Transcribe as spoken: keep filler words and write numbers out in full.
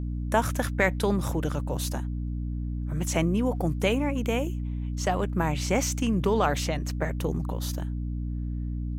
tachtig per ton goederenkosten. Maar met zijn nieuwe containeridee zou het maar zestien dollarcent per ton kosten.